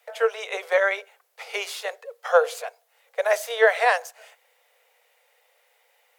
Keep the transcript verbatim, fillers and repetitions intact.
Naturally a very patient person. Can I see your hands?